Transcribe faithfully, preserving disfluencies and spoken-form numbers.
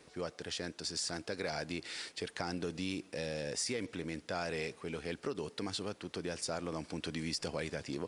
più a trecentosessanta gradi, cercando di eh, sia implementare quello che è il prodotto, ma soprattutto di alzarlo da un punto di vista qualitativo.